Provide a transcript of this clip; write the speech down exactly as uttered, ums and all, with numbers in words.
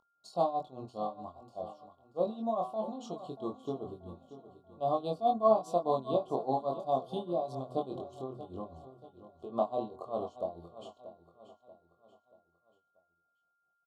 ساعت اونجا معطل شد، ولی موفق نشد که دکتر رو ببینه. نهایتاً با عصبانیت و اوقات تلخی از مطب دکتر بیرون به محل کارش برگشت.